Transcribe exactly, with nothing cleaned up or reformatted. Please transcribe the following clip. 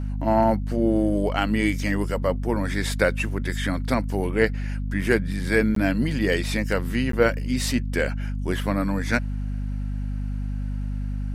pour Américains qui capable prolonger statut protection temporaire plusieurs dizaines de milliers d'Haïtiens qui vivent ici. Correspondant Jean